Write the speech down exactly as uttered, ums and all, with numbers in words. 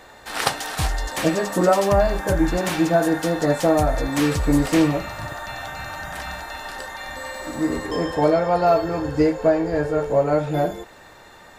ऐसे खुला हुआ है, इसका डिटेल्स दिखा देते हैं कैसा ये फिनिशिंग है। ये कॉलर वाला आप लोग देख पाएंगे, ऐसा कॉलर है।